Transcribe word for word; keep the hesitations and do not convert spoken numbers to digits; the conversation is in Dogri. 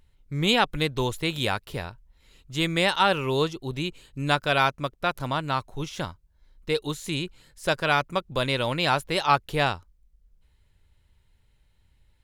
में अपने दोस्तै गी आखेआ जे में हर रोज उ'दी नकारात्मकता थमां नाखुश आं ते उस्सी सकारात्मक बने रौह्‌ने आस्तै आखेआ।